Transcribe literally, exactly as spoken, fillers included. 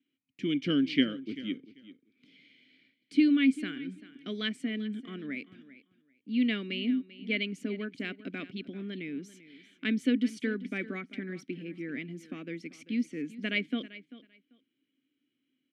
to in turn share it with you. To my son, a lesson on rape. You know me, getting so worked up about people in the news. I'm so disturbed by Brock Turner's behavior and his father's excuses that I felt